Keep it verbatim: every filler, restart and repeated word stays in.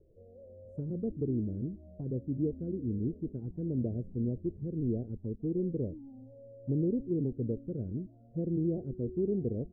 Sahabat beriman, pada video kali ini kita akan membahas penyakit hernia atau turun berok. Menurut ilmu kedokteran, hernia atau turun berok